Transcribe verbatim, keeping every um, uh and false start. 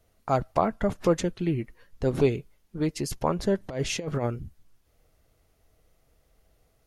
are part of Project Lead the Way, which is sponsored by Chevron.